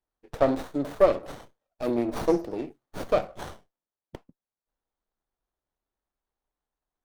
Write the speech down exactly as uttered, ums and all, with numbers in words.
It comes from French and means simply steps.